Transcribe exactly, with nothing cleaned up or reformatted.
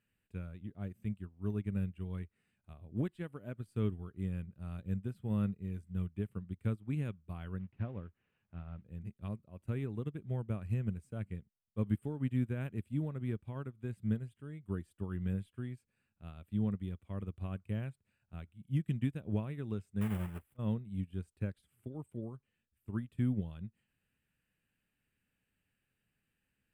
uh, you, I think you're really going to enjoy uh, whichever episode we're in. Uh, and this one is no different because we have Byron Keller. Um, and he, I'll, I'll tell you a little bit more about him in a second. But before we do that, if you want to be a part of this ministry, Grace Story Ministries, uh, if you want to be a part of the podcast, uh, you can do that while you're listening on your phone. You just text four four three two one.